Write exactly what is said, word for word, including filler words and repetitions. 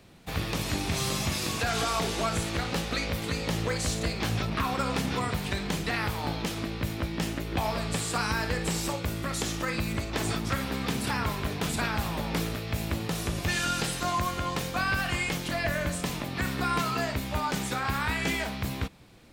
There I was completely wasting, out of work and down. All inside it's so frustrating as I drink from town to town. Feel as though nobody cares if I let one die.